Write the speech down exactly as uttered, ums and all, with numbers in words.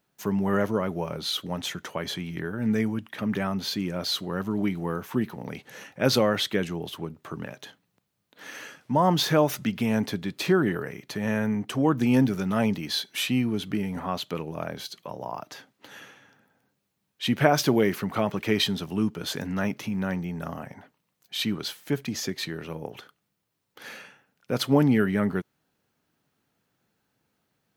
from wherever I was once or twice a year, and they would come down to see us wherever we were frequently, as our schedules would permit. Mom's health began to deteriorate, and toward the end of the nineties, she was being hospitalized a lot. She passed away from complications of lupus in nineteen ninety-nine. She was fifty-six years old. That's one year younger